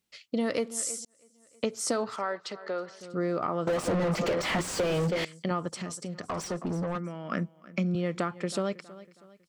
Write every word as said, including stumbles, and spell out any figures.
You know, it's it's so hard to go through all of this and then to get testing and all the testing to also be normal. And, and you know, doctors are like,